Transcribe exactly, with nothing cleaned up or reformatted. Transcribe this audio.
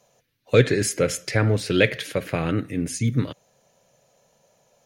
Heute ist das Thermoselect-Verfahren in sieben